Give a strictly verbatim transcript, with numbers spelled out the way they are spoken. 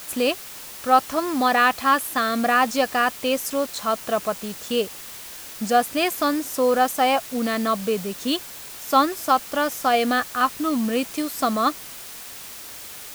यसले प्रथम मराठा साम्राज्यका तेस्रो छत्रपति थिए, जसले सन् सोह्र सय उनानब्बेदेखि सन् सत्र सयमा आफ्नो मृत्युसम्म